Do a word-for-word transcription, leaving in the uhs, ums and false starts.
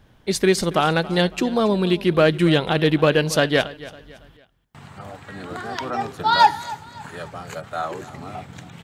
Istri serta anaknya cuma memiliki baju yang ada di badan saja. Oh, penyebabnya kurang jelas. Ya Pak, nggak tahu. Cuma